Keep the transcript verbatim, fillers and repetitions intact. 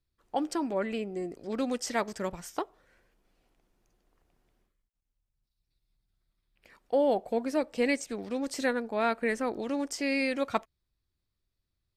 엄청 멀리 있는 우르무치라고 들어봤어? 어, 거기서 걔네 집이 우르무치라는 거야. 그래서 우르무치로 갑,